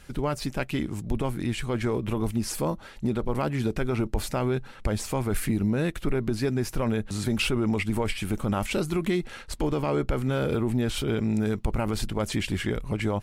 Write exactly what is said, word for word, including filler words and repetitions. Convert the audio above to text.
sytuacji takiej w budowie, jeśli chodzi o drogownictwo, nie doprowadzić do tego, żeby powstały państwowe firmy, które by z jednej strony zwiększyły możliwości wykonawcze, z drugiej spowodowały pewne również poprawę sytuacji, jeśli chodzi o